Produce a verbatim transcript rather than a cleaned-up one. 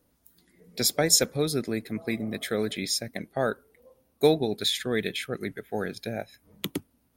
Despite supposedly completing the trilogy's second part, Gogol destroyed it shortly before his death.